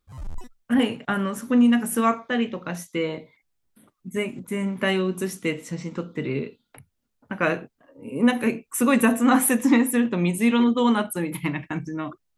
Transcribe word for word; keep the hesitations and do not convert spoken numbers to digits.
はい、あの、そこになんか座ったりとかして、ぜ全体を写して写真撮ってる、なんか、なんかすごい雑な説明すると水色のドーナツみたいな感じの